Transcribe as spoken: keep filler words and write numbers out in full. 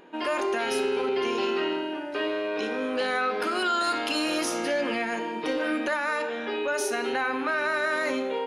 Kertas putih tinggal ku lukis dengan tinta pesan damai.